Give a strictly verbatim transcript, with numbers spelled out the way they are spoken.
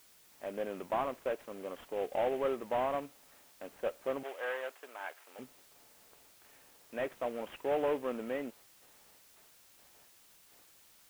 And then in the bottom section, I'm going to scroll all the way to the bottom and set printable area to maximum. Next, I want to scroll over in the menu